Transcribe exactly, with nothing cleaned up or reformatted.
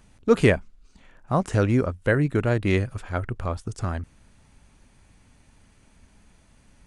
Look here, I'll tell you a very good idea of how to pass the time.